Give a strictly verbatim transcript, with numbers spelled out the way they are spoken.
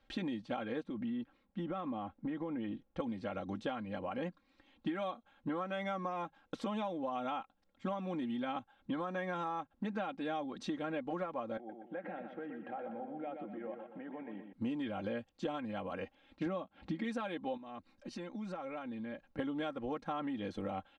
ဖြစ်နေကြတယ်ဆိုပြီးပြည်ပမှာမိကွန်းတွေထုတ်နေကြတာကိုကြားနေရပါတယ်ဒီတော့မြန်မာနိုင်ငံမှာအစွန်းရောက်ဝါဒလွှမ်းမိုးနေပြီလားမြန်မာနိုင်ငံဟာမေတ္တာတရားကိုအခြေခံတဲ့ဗုဒ္ဓဘာသာကိုလက်ခံဆွဲယူထားတယ်မဟုတ်ဘူးလားဆိုပြီးတော့မိကွန်းတွေမင်းနေတာလဲကြားနေရပါတယ်ဒီတော့ဒီကိစ္စတွေပေါ်မှာအရှင်ဥဇာကရအနေနဲ့ဘယ်လိုများသဘောထားမိတယ်ဆိုတာ